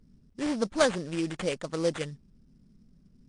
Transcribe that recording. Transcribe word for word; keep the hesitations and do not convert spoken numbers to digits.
This is a pleasant view to take of religion.